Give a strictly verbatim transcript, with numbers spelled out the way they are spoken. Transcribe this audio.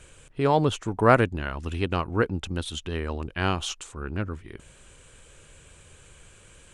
He almost regretted now that he had not written to Missus Dale and asked for an interview.